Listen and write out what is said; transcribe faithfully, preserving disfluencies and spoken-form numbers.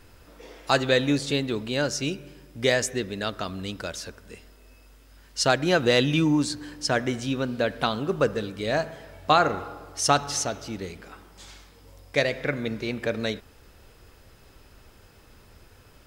अज values change हो गई, असी गैस के बिना काम नहीं कर सकते। साडियां वैल्यूज़, साडे जीवन का ढंग बदल गया, पर सच सच ही रहेगा। करैक्टर मेनटेन करना ही